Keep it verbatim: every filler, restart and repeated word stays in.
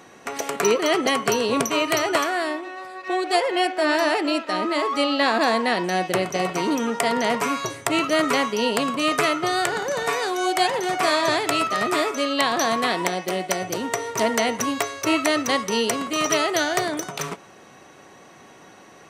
ಧಿರನದೀಂ ಧಿರನ ಉದರ ತಾನಿ ತನದಿಲ್ಲ ನನದ್ರದೀಂ ತನದಿ ಧಿರನದೀಂ ಧಿರನ ಉದರ ತಾನಿ ತನದಿಲ್ಲ ನನದ್ರದೀಂ ತನದಿ ಧಿರನದೀಂ ಧಿರನ